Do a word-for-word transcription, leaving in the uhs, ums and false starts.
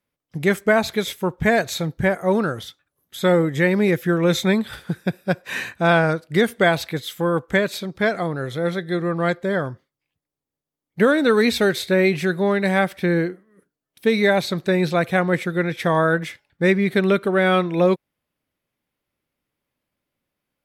gift baskets for pets and pet owners. So, Jamie, if you're listening, uh, gift baskets for pets and pet owners. There's a good one right there. During the research stage, you're going to have to figure out some things like how much you're going to charge. Maybe you can look around local